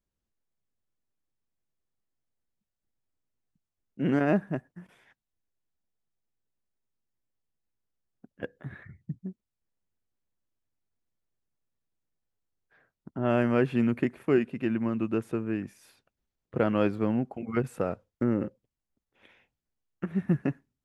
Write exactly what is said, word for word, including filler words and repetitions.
Né? Ah, imagino. O que que foi que que ele mandou dessa vez? Pra nós, vamos conversar. Hum.